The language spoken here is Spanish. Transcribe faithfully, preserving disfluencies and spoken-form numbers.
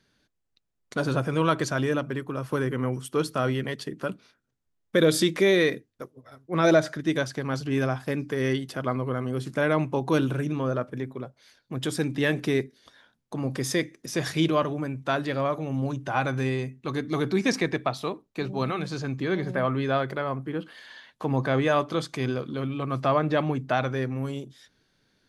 La sensación de la que salí de la película fue de que me gustó, estaba bien hecha y tal. Pero sí que una de las críticas que más vi de la gente y charlando con amigos y tal era un poco el ritmo de la película. Muchos sentían que como que ese, ese giro argumental llegaba como muy tarde. Lo que, lo que tú dices que te pasó, que es bueno en ese sentido, de que se te había olvidado que era vampiros, como que había otros que lo, lo- lo notaban ya muy tarde, muy...